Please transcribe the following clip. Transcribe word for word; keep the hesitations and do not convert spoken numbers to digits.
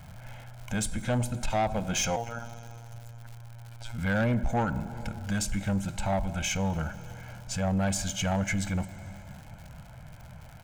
This becomes the top of the shoulder. It's very important that this becomes the top of the shoulder. See how nice this geometry is going to